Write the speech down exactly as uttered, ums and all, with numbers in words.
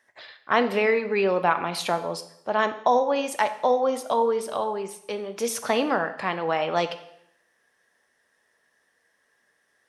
I'm very real about my struggles, but I'm always, I always, always, always in a disclaimer kind of way. Like,